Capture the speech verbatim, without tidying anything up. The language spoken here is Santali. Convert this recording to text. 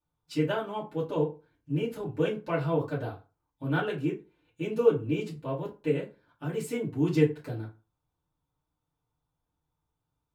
ᱪᱮᱫᱟᱜ ᱱᱚᱶᱟ ᱯᱚᱛᱚᱵ ᱱᱤᱛ ᱦᱚᱸ ᱵᱟᱹᱧ ᱯᱟᱲᱦᱟᱣ ᱟᱠᱟᱫᱟ ᱚᱱᱟ ᱞᱟᱹᱜᱤᱫ ᱤᱧ ᱫᱚ ᱱᱤᱡ ᱵᱟᱵᱚᱫ ᱛᱮ ᱟᱹᱲᱤᱥᱤᱧ ᱵᱩᱡᱷ ᱮᱫ ᱠᱟᱱᱟ ᱾